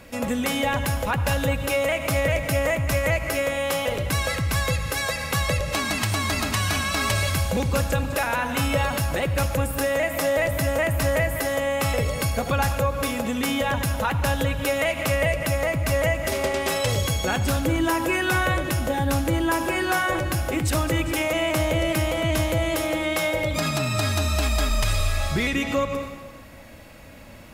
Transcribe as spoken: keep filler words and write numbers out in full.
इंदलिया फटल के के के के के मुँह को चमका लिया मेकअप से से से से से कपड़ा को पींध लिया फटल के के के के के लाजो नी लागेला जानो नी लागेला ई छोड़ी के बीड़ी को